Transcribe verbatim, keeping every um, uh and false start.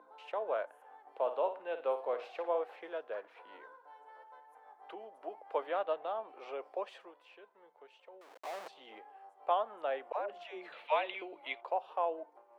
Kościoły podobne do kościoła w Filadelfii. Tu Bóg powiada nam, że pośród siedmiu kościołów Azji Pan najbardziej chwalił i kochał